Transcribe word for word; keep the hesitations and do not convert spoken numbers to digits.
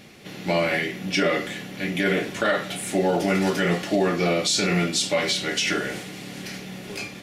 my jug and get it prepped for when we're going to pour the cinnamon spice mixture in.